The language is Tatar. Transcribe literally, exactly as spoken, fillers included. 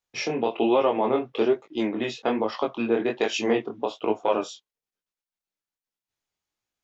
өчен Батулла романын төрек, инглиз һәм башка телләргә тәрҗемә итеп бастыру фарыз.